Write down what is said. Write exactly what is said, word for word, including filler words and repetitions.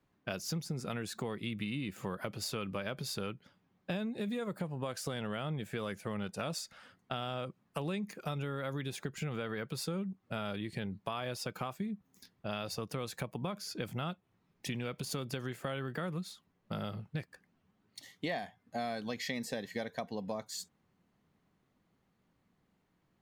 at Simpsons underscore E B E for episode by episode. And if you have a couple bucks laying around and you feel like throwing it to us, uh, a link under every description of every episode. Uh, you can buy us a coffee. Uh, so throw us a couple bucks. If not, two new episodes every Friday regardless. Uh, Nick. Yeah, uh, like Shane said, if you got a couple of bucks,